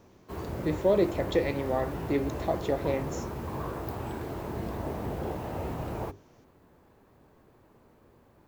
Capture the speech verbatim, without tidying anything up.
Before they captured anyone, they would touch your hands.